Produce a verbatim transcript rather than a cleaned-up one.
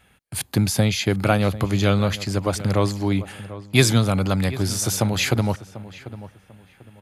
w tym sensie brania odpowiedzialności za własny rozwój jest związane dla mnie jakoś ze samoświadomością.